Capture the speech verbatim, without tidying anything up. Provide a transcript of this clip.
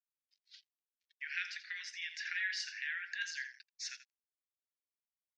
You have to cross the entire Sahara Desert, so